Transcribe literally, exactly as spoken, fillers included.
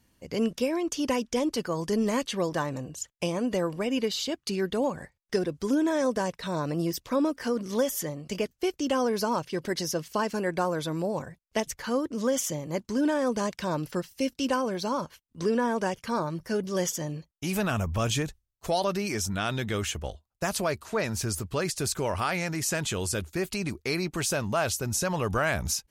and guaranteed identical to natural diamonds. And they're ready to ship to your door. Go to Blue Nile dot com and use promo code LISTEN to get fifty dollars off your purchase of five hundred dollars or more. That's code LISTEN at Blue Nile dot com for fifty dollars off. Blue Nile dot com, code LISTEN. Even on a budget, quality is non-negotiable. That's why Quince is the place to score high-end essentials at fifty to eighty percent less than similar brands.